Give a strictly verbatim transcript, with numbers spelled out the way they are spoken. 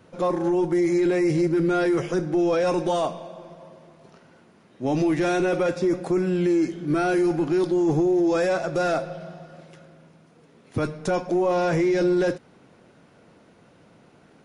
التقرب إليه بما يحب ويرضى، ومجانبة كل ما يبغضه ويأبى. فالتقوى هي التي